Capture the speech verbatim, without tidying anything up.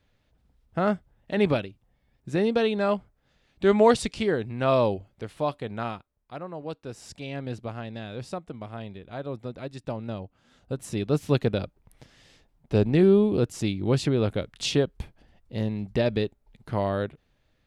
Huh? Anybody? Does anybody know? They're more secure. No, they're fucking not. I don't know what the scam is behind that. There's something behind it. I don't. I just don't know. Let's see. Let's look it up. The new. Let's see. What should we look up? Chip and debit card.